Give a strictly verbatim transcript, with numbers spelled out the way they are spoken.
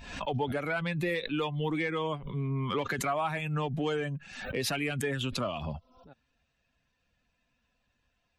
o porque realmente los murgueros, los que trabajen, no pueden salir antes de sus trabajos?